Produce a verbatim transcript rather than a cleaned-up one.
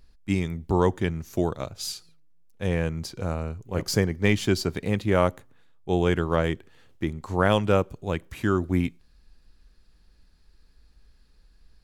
being broken for us. And uh, like yep. Saint Ignatius of Antioch will later write, being ground up like pure wheat